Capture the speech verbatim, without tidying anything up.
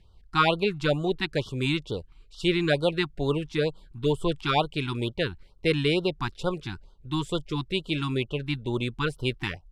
कारगिल जम्मू ते कश्मीर च श्रीनगर दे पूर्व च दो सौ चार किलोमीटर ते लेह दे पच्छम च दो सौ चौत्ती किलोमीटर दी दूरी पर स्थित ऐ।